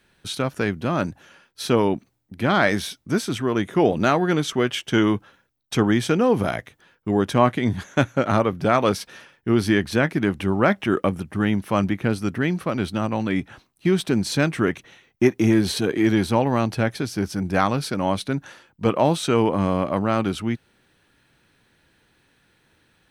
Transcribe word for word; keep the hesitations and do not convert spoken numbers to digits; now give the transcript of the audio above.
stuff they've done. So, guys, this is really cool. Now we're going to switch to Teresa Novak, who we're talking out of Dallas, who is the executive director of the Dream Fund, because the Dream Fund is not only Houston-centric, it is uh, it is all around Texas. It's in Dallas and Austin, but also uh, around as we